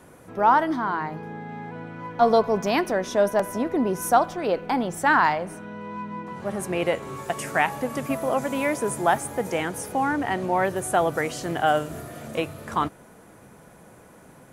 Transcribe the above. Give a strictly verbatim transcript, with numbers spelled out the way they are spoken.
Broad and high. A local dancer shows us you can be sultry at any size. What has made it attractive to people over the years is less the dance form and more the celebration of a concept.